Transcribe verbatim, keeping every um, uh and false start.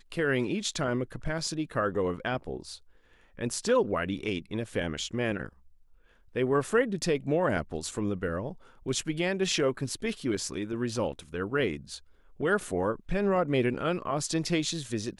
carrying each time a capacity cargo of apples, and still Whitey ate in a famished manner. They were afraid to take more apples from the barrel, which began to show conspicuously the result of their raids. Wherefore, Penrod made an unostentatious visit